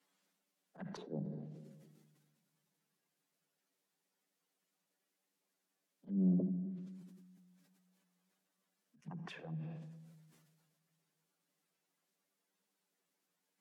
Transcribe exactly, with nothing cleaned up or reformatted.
अच्छा। हुँ। अच्छा।